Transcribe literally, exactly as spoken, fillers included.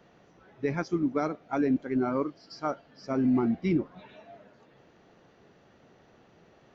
Deja su lugar al entrenador salmantino.